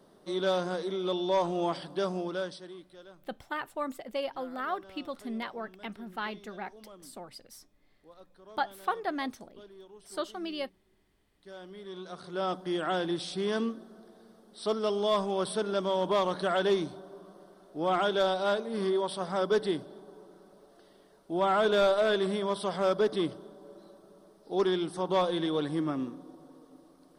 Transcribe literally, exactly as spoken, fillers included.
The platforms, they allowed people to network and provide direct sources. But fundamentally, social media صلى الله وسلم وبارك عليه وعلى آله وصحابته وعلى آله وصحابته أولي الفضائل والهمم